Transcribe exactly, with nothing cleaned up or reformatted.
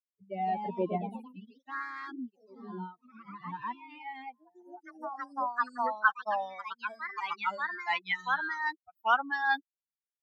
ada ya, perbedaan signifikan gitu dalam penggunaannya, atau atau atau banyak banyak performance performance